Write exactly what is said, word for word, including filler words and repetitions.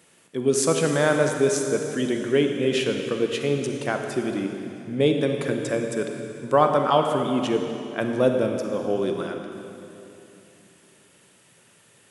It was such a man as this that freed a great nation from the chains of captivity, made them contented, brought them out from Egypt, and led them to the Holy Land.